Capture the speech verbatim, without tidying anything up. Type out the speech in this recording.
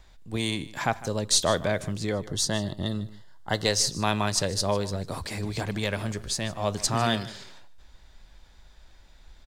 we have to like start back from zero percent. And I guess my mindset is always like, okay, we got to be at one hundred percent all the time.